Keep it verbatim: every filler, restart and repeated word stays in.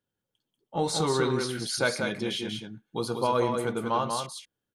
Also released for second edition was a volume for the Monster